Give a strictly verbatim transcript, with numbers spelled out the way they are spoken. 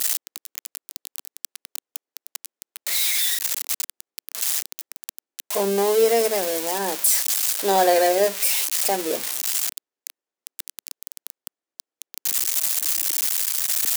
O no hubiera gravedad. No, la gravedad cambia.